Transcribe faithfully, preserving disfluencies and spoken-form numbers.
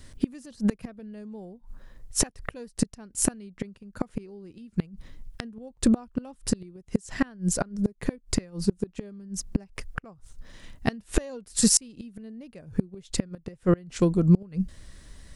He visited the cabin no more, sat close to Tant Sunny drinking coffee all the evening, and walked about loftily with his hands under the coat-tails of the German's black cloth, and failed to see even a nigger who wished him a deferential good morning.